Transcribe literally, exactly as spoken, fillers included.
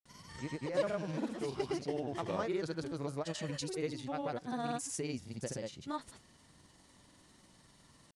E era muito... Tipo, a maioria das pessoas lá tinham vinte e seis, vinte e quatro, vinte e seis, vinte e sete. Nossa.